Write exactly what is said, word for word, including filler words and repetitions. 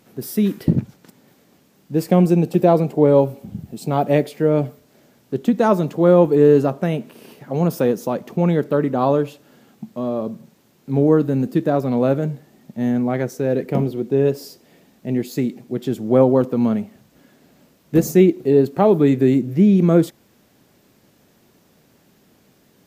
The seat, this comes in the two thousand twelve. It's not extra. The two thousand twelve is, I think, I want to say it's like twenty or thirty dollars uh, more than the two thousand eleven. And like I said, it comes with this and your seat, which is well worth the money. This seat is probably the, the most